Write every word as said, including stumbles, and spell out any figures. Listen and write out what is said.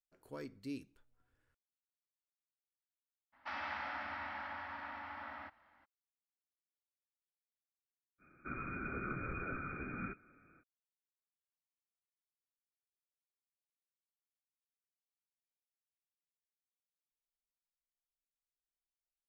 quite deep.